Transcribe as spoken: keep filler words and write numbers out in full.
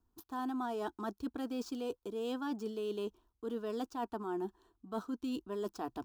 സ്ഥാനമായ മധ്യപ്രദേശിലെ രേവ ജില്ലയിലെ ഒരു വെള്ളച്ചാട്ടമാണ് ബഹുതി വെള്ളച്ചാട്ടം.